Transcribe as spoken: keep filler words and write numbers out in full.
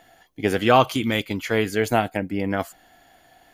Because if y'all keep making trades, there's not going to be enough